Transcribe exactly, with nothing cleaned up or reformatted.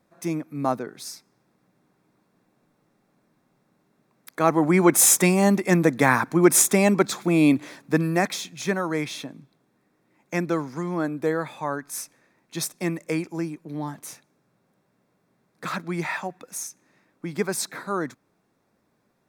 mothers. God, where we would stand in the gap, we would stand between the next generation and the ruin their hearts just innately want. God, will you help us? Will you give us courage?